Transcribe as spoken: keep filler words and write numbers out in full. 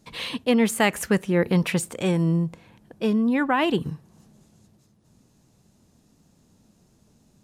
intersects with your interest in in your writing.